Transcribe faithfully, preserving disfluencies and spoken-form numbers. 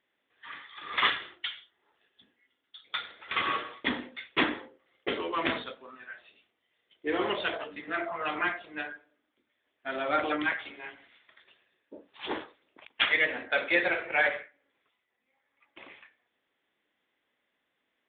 Lo vamos a poner así. Y vamos a continuar con la máquina, a lavar la máquina. Miren, hasta piedras trae.